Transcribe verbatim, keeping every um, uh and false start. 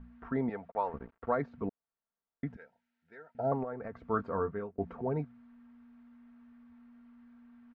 premium quality, priced below retail. Their online experts are available twenty